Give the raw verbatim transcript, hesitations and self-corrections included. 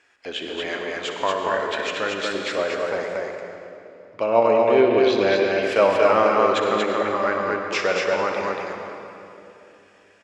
as he ran his car around to strangely try to think. But all he knew was that he felt Don was coming behind him and tread upon him.